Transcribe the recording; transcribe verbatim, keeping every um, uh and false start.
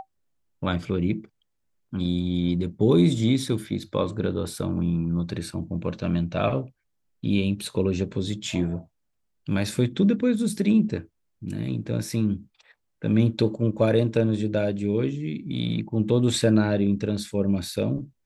lá em Floripa. E depois disso eu fiz pós-graduação em nutrição comportamental e em psicologia positiva. Mas foi tudo depois dos trinta, né? Então, assim, também estou com quarenta anos de idade hoje e com todo o cenário em transformação.